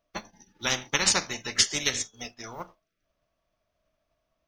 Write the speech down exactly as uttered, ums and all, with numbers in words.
La empresa de textiles Meteor